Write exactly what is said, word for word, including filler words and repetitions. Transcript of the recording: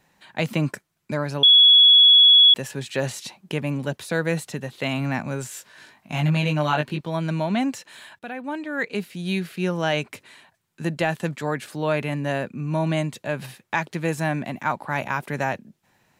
I think there was a lot of this was just giving lip service to the thing that was animating a lot of people in the moment. But I wonder if you feel like the death of George Floyd and the moment of activism and outcry after that